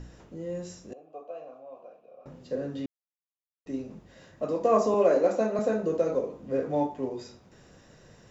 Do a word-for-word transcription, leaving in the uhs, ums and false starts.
yes then DOTA is like one of like the challenging thing but DOTA also like last time last time DOTA got more pros